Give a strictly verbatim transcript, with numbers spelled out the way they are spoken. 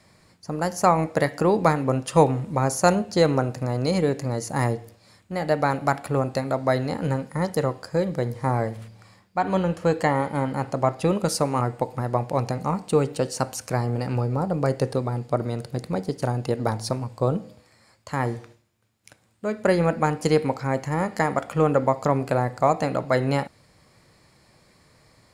สำหรับซองเปรกรูบานบนชมบาสันเจียมันทั้งไงนี้หรือทั้งไงสายเนี่ยได้บานบัดขลุ่นแต่งดอกใบเนี่ยนังอาจจะรกเคยเป็นหายบัดมันนึงเพื่อการอ่านอัตบัดจุนก็สมัยปกหมายบางปอนแต่งอ้อช่วยจด subscribe มาเนี่ยมวยม้าดำใบตัวตัวบานปอดเมียนทำไมไม่จะจานเตียนบานสมก้นไทยโดยประโยชน์บานเจียบหมกหายท้าการบัดขลุ่นดอกบกรมกลาก็แต่งดอกใบเนี่ย